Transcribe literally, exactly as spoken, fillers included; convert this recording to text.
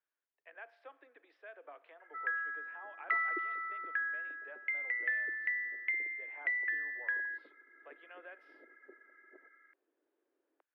And that's something to be said about Cannibal Corpse, because how I don't I can't think of many death metal bands that have earworms. Like, you know, that's